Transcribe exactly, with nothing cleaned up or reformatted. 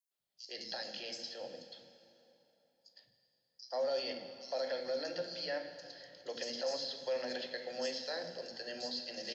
está aquí en este momento. Ahora bien, para calcular la entropía, lo que necesitamos es supor una gráfica como esta, donde tenemos en el